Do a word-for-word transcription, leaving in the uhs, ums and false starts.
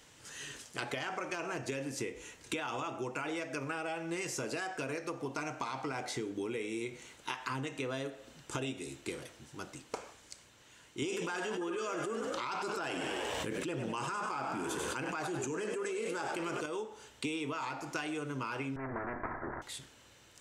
આ કયા પ્રકારના જજ છે કે આવા ગોટાળિયા કરનારાને સજા કરે તો પોતાને પાપ લાગશે એવું બોલે? એ આને કહેવાય ફરી ગઈ કહેવાય મતી. એક બાજુ બોલ્યો અર્જુન આતતાઈ એટલે મહાપાપીઓ છે, અને પાછું જોડે જોડે એ જ વાક્યમાં કહ્યું કે એવા આતતાઈઓને મારીને મારા પાપ લાગશે.